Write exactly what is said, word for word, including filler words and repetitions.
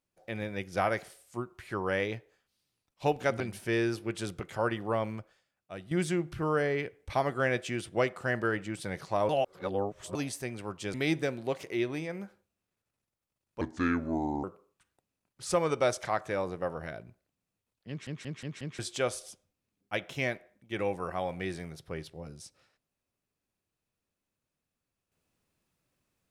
and an exotic fruit puree. Hope Got Fizz, which is Bacardi rum, uh, yuzu puree, pomegranate juice, white cranberry juice, and a cloud. All these things were just made them look alien, but they were some of the best cocktails I've ever had. It's just, I can't get over how amazing this place was.